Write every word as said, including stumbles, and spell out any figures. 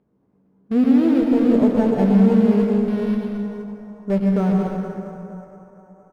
Willing to take you open a new restaurant.